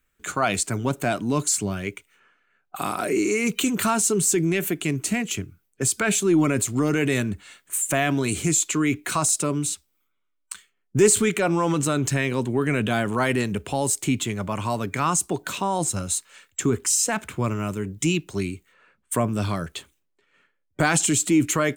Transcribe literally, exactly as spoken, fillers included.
Christ and what that looks like, uh, it can cause some significant tension, especially when it's rooted in family history, customs. This week on Romans Untangled, we're going to dive right into Paul's teaching about how the gospel calls us to accept one another deeply from the heart. Pastor Steve Treichler